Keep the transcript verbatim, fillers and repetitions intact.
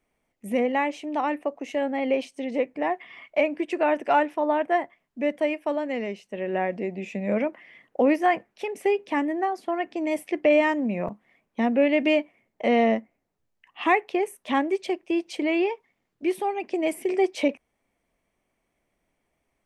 Z'ler şimdi alfa kuşağını eleştirecekler. En küçük artık alfalar da betayı falan eleştirirler diye düşünüyorum. O yüzden kimse kendinden sonraki nesli beğenmiyor. Yani böyle bir e, herkes kendi çektiği çileyi bir sonraki nesil de çek